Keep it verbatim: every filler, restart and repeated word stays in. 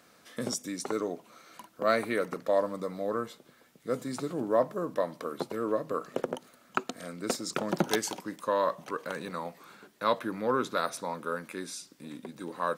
is these little, right here at the bottom of the motors, you got these little rubber bumpers. They're rubber. And this is going to basically call, uh, you know, help your motors last longer in case you, you do hard